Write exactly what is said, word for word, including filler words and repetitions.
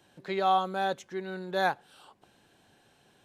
Kıyamet gününde